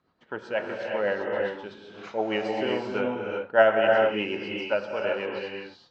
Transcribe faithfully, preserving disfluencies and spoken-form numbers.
per second squared, which is just what we assume the gravity to be, since that's what it is